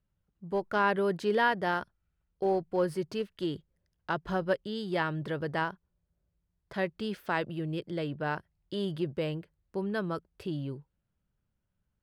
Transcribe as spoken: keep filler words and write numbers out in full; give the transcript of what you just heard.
ꯕꯣꯀꯥꯔꯣ ꯖꯤꯂꯥꯗ ꯑꯣ ꯄꯣꯖꯤꯇꯤꯚꯒꯤ ꯑꯐꯕ ꯏ ꯌꯥꯝꯗ꯭ꯔꯕꯗ ꯊꯔꯇꯤ ꯐꯥꯏꯚ ꯌꯨꯅꯤꯠ ꯂꯩꯕ ꯏꯒꯤ ꯕꯦꯡꯛ ꯄꯨꯝꯅꯃꯛ ꯊꯤꯌꯨ꯫